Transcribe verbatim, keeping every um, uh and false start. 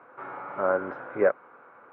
And yeah.